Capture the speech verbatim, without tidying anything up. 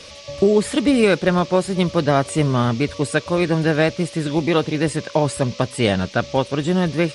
U Srbiji je prema posljednjim podacima bitku sa kovid devetnaest izgubilo trideset osam pacijenata. Potvrđeno je